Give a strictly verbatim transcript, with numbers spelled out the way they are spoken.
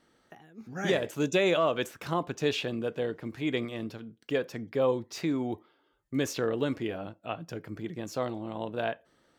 them. Right. Yeah, it's the day of. It's the competition that they're competing in to get to go to Mister Olympia uh, to compete against Arnold and all of that.